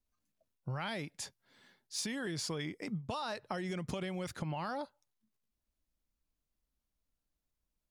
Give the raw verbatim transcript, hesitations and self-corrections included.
Right. Seriously. But are you going to put him with Kamara?